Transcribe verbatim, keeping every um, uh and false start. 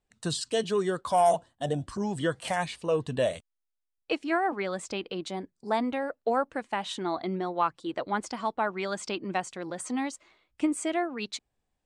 to schedule your call and improve your cash flow today. If you're a real estate agent, lender, or professional in Milwaukee that wants to help our real estate investor listeners, consider reaching